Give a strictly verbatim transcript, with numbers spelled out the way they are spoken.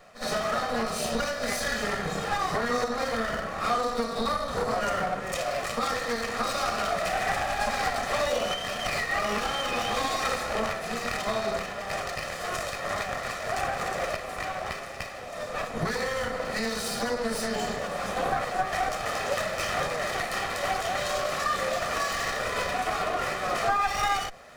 So that was split decision for the winner out of the blue corner, Michael Collada. A round of applause for Team Poland. Winner is split decision.